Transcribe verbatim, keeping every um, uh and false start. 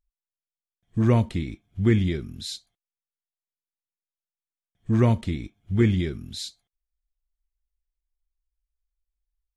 Rocky Williams. Rocky Williams.